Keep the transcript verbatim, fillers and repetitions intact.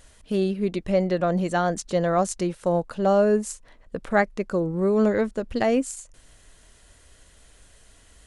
he who depended on his aunt's generosity for clothes, the practical ruler of the place.